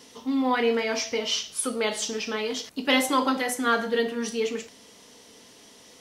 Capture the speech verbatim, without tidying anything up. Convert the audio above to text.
uma hora e meia aos pés submersos nas meias e parece que não acontece nada durante uns dias, mas